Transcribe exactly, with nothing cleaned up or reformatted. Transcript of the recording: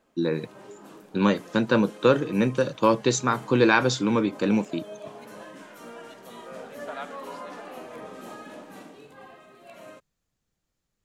ال المايك، فأنت مضطر إن أنت تقعد تسمع كل العبث اللي هُم بيتكلموا فيه.